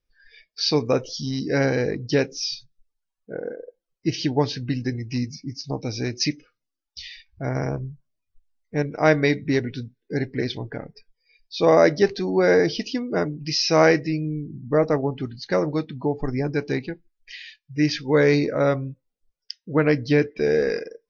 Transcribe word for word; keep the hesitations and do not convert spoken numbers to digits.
so that he uh, gets, uh, if he wants to build any deeds, it's not as a chip. Um, and I may be able to replace one card. So I get to uh, hit him. I'm deciding what I want to discard. I'm going to go for the Undertaker. This way, um, when I get uh,